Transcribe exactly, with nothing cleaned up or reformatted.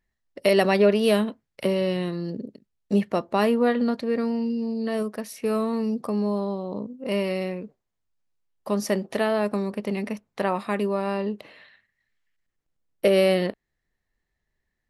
Eh, la mayoría, em, mis papás igual no tuvieron una educación como eh, concentrada, como que tenían que trabajar igual. Eh,